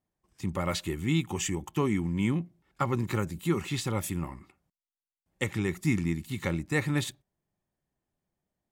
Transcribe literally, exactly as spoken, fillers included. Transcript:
την Παρασκευή εικοστή ογδόη Ιουνίου από την Κρατική Ορχήστρα Αθηνών. Εκλεκτοί λυρικοί καλλιτέχνες